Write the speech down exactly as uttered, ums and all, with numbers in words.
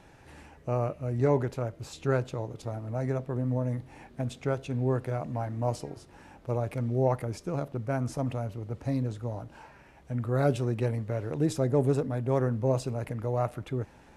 uh, a yoga type of stretch all the time. And I get up every morning and stretch and work out my muscles. But I can walk. I still have to bend sometimes, but the pain is gone and gradually getting better. At least I go visit my daughter in Boston. I can go out for two or